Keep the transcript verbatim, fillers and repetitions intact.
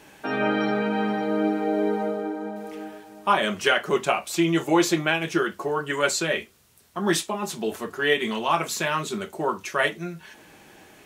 Hi, I'm Jack Hotop, Senior Voicing Manager at Korg U S A. I'm responsible for creating a lot of sounds in the Korg Triton,